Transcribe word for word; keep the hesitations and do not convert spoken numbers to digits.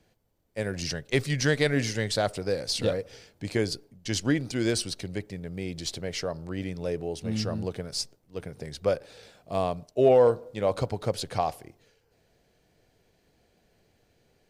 energy drink. If you drink energy drinks after this, right? Yep. Because just reading through this was convicting to me, just to make sure I'm reading labels, make mm-hmm. sure I'm looking at looking at things. But um, or you know, a couple cups of coffee.